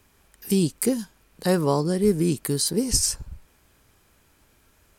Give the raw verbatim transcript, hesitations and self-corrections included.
Vike, dei var der i vikeusvis.